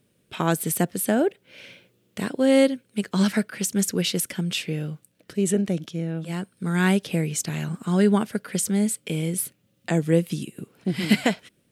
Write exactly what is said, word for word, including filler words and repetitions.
pause this episode, that would make all of our Christmas wishes come true. Please and thank you. Yep, Mariah Carey style. All we want for Christmas is a review.